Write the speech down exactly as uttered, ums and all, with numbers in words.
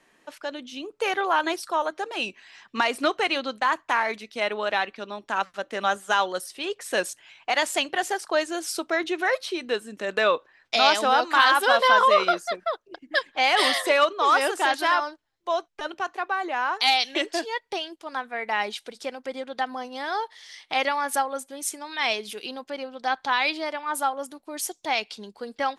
ficando o dia inteiro lá na escola também. Mas no período da tarde, que era o horário que eu não tava tendo as aulas fixas, era sempre essas coisas super divertidas, entendeu? É, nossa, eu amava caso, fazer isso. É, o seu, nossa, o você já não. Botando pra trabalhar. É, nem tinha tempo, na verdade, porque no período da manhã eram as aulas do ensino médio e no período da tarde eram as aulas do curso técnico. Então,